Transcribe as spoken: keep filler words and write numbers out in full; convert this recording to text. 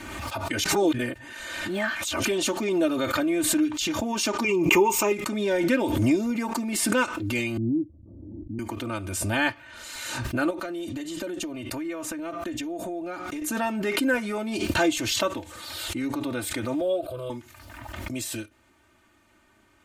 発表しそうで、いや地権職員などが加入する地方職員共済組合での入力ミスが原因ということなんですね。なのかにデジタル庁に問い合わせがあって情報が閲覧できないように対処したということですけども、このミス